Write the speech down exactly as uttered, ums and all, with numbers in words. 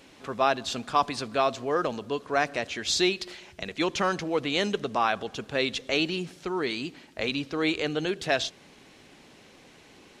provided some copies of God's Word on the book rack at your seat. And if you'll turn toward the end of the Bible to page eighty-three, eighty-three in the New Testament.